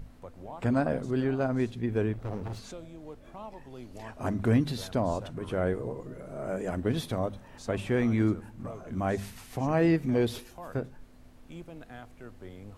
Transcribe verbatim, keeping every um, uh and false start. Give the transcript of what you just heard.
Can I, will you allow me to be very brief? So you would probably want I'm going to start, which I, uh, I'm going to start by showing you my five most, f- even after being